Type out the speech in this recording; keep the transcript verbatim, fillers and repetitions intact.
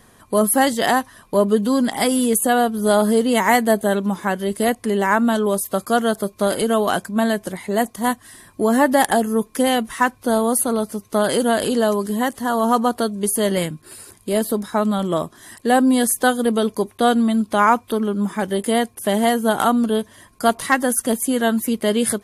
وفجأة وبدون أي سبب ظاهري عادت المحركات للعمل واستقرت الطائرة وأكملت رحلتها، وهدأ الركاب حتى وصلت الطائرة إلى وجهتها وهبطت بسلام. يا سبحان الله، لم يستغرب القبطان من تعطل المحركات، فهذا أمر قد حدث كثيرا في تاريخ